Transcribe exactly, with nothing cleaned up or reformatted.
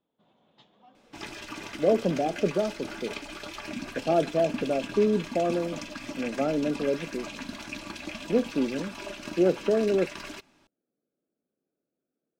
Welcome back to Droplet Space, the podcast about food, farming, and environmental education. This season, we are exploring the